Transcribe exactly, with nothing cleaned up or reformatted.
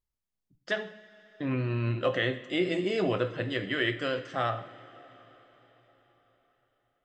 这样，嗯，OK，因因因为我的朋友又有一个他